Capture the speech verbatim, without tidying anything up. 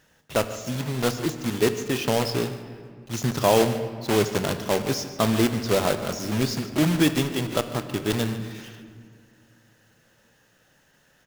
Platz sieben, das ist die letzte Chance, diesen Traum, so es denn ein Traum ist, am Leben zu erhalten. Also Sie müssen unbedingt in Gladbach gewinnen.